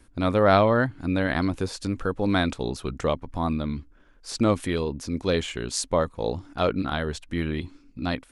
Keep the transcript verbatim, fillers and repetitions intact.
Another hour, and their amethyst and purple mantles would drop upon them. Snowfields and glaciers sparkle out in irised beauty. Night